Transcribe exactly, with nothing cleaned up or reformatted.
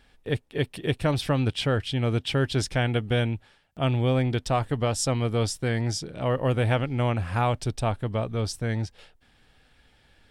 it, it, it comes from the church. You know, the church has kind of been unwilling to talk about some of those things, or, or they haven't known how to talk about those things.